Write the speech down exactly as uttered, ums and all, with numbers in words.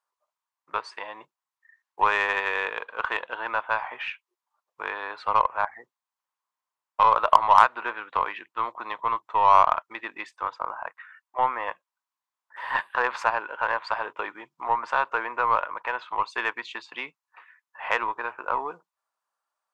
بس يعني وغنى فاحش وثراء فاحش. اه لا، هم عدوا الليفل بتوع ايجيبت، ممكن يكونوا بتوع ميدل ايست مثلا ولا حاجه. المهم يعني، خلينا في ساحل خلينا في ساحل الطيبين. المهم ساحل الطيبين ده م- مكان اسمه مرسيليا بيتش ثري، حلو كده في الاول.